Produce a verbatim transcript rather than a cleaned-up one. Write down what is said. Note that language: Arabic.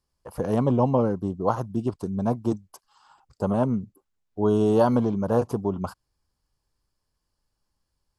في ايام اللي هم بي... واحد بيجي بت- منجد، تمام، ويعمل المراتب والمخ